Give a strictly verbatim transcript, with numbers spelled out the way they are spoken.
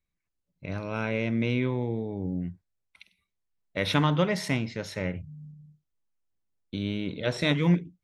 Ela é meio. É, chama Adolescência a série. E assim, é de um.